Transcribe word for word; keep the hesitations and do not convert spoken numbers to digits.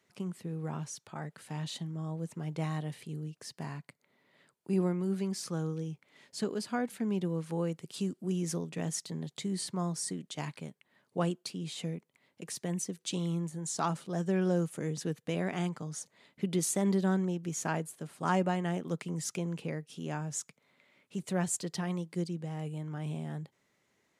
walking through Ross Park Fashion Mall with my dad a few weeks back. We were moving slowly, so it was hard for me to avoid the cute weasel dressed in a too-small suit jacket, white t-shirt, expensive jeans, and soft leather loafers with bare ankles, who descended on me besides the fly-by-night-looking skincare kiosk. He thrust a tiny goodie bag in my hand.